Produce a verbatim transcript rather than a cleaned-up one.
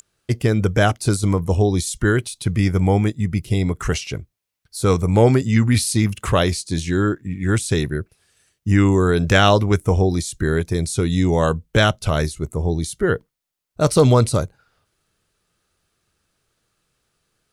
liken the baptism of the Holy Spirit to be the moment you became a Christian. So the moment you received Christ as your, your Savior, you were endowed with the Holy Spirit, and so you are baptized with the Holy Spirit. That's on one side.